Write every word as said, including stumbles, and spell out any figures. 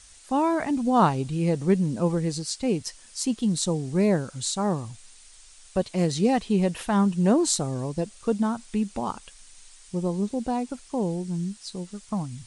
Far and wide he had ridden over his estates, seeking so rare a sorrow, but as yet he had found no sorrow that could not be bought with a little bag of gold and silver coin.